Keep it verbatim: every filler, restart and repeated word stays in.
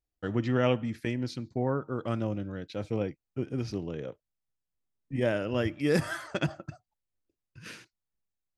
Would you rather be famous and poor or unknown and rich? I feel like this is a layup. Yeah, like yeah.